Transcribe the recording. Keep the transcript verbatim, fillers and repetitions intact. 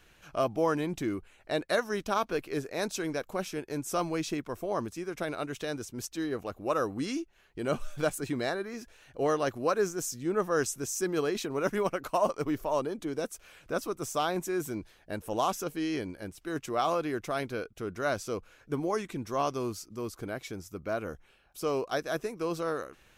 uh, born into. And every topic is answering that question in some way, shape, or form. It's either trying to understand this mystery of like, what are we? You know, that's the humanities. Or like, what is this universe, this simulation, whatever you want to call it that we've fallen into? That's that's what the sciences and, and philosophy and, and spirituality are trying to, to address. So the more you can draw those those connections, the better. So I, I think those are